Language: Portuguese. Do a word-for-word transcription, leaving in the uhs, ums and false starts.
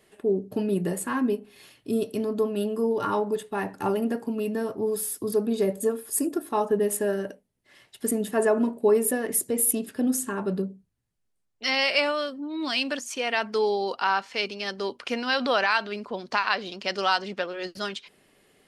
tipo, comida, sabe? E, e no domingo, algo, tipo, a- além da comida, os, os objetos. Eu sinto falta dessa, tipo assim, de fazer alguma coisa específica no sábado. É, eu não lembro se era do a feirinha do, porque não é o Dourado em Contagem, que é do lado de Belo Horizonte.